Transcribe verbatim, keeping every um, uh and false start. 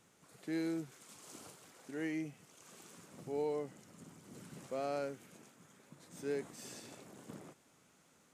two, three, four, five, six,